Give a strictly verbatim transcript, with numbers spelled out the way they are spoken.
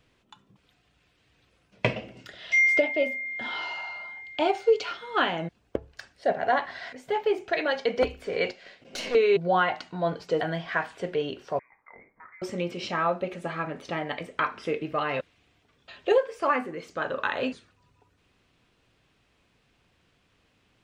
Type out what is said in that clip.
Steph is, oh, every time. Sorry about that. Steph is pretty much addicted to white monsters and they have to be from. I also need to shower because I haven't today and that is absolutely vile. Look at the size of this, by the way.